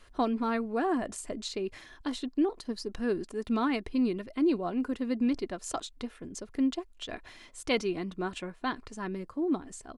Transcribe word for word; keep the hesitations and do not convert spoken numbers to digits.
"On my word," said she, "I should not have supposed that my opinion of anyone could have admitted of such difference of conjecture, steady and matter-of-fact as I may call myself.